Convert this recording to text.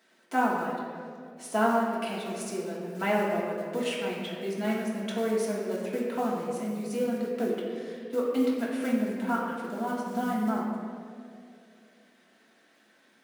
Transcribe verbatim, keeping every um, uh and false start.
Starlight. Starlight the cattle stealer and mailrover, the bushranger, whose name is notorious over the three colonies and New Zealand to boot, your intimate friend and partner for the last nine months.